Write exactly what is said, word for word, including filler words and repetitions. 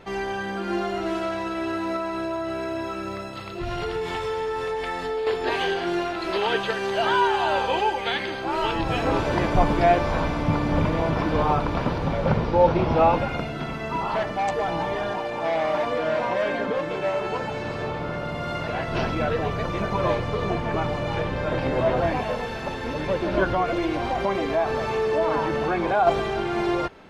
Guys, I'm going to uh, roll these up. Check off on here. Uh, the Voyager windows. You got input on food. You're going to be pointing that way. As you bring it up.